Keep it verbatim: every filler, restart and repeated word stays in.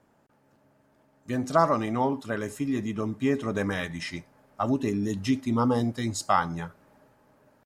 Vi entrarono inoltre le figlie di don Pietro de' Medici, avute illegittimamente in Spagna.